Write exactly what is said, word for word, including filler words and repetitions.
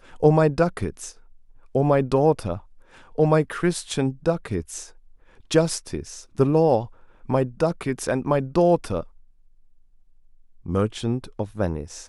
or my ducats, or my daughter, or my Christian ducats, justice, the law, my ducats and my daughter. Merchant of Venice.